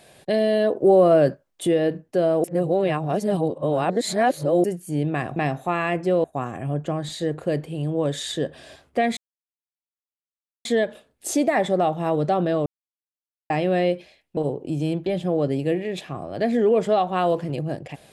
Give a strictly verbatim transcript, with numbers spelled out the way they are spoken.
呃，我觉得那我养花，而且我我还不是那时候自己买买花就花，然后装饰客厅、卧室，但是期待收到花，我倒没有，因为我已经变成我的一个日常了。但是如果收到花，我肯定会很开心。